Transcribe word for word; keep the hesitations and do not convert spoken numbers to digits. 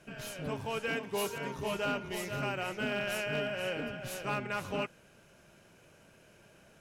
تو خودت گفتی خودم میخرمه، غم نخور